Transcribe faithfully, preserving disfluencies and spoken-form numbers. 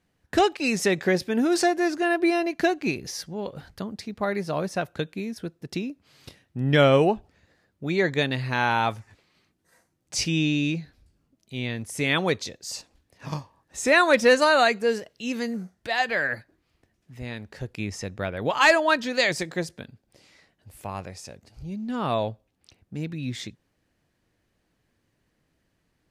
Cookies, said Crispin. Who said there's going to be any cookies? Well, don't tea parties always have cookies with the tea? No. We are going to have tea and sandwiches. Sandwiches? I like those even better than cookies, said Brother. Well, I don't want you there, said Crispin. And Father said, you know, maybe you should